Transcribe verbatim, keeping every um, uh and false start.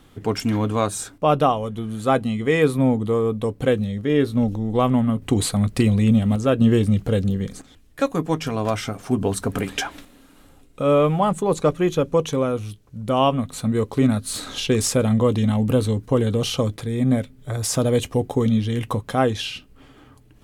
Počinju od vas? Pa da, od zadnjeg veznog do, do prednjeg veznog, uglavnom tu sam na tim linijama, zadnji vezni i prednji vezni. Kako je počela vaša fudbalska priča? E, moja fudbalska priča je počela davno, kad sam bio klinac, šest sedam godina, u Brezovo polje došao trener, e, sada već pokojni Željko Kajš.